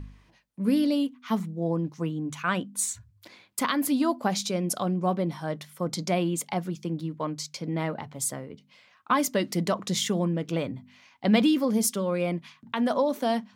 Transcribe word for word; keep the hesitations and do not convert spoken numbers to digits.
really have worn green tights? To answer your questions on Robinhood for today's Everything You Wanted to Know episode, I spoke to Doctor Sean McGlynn, a medieval historian and the author